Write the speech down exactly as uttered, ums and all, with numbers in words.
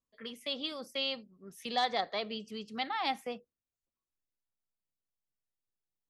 लकड़ी से ही उसे सिला जाता है बीच बीच में ना ऐसे।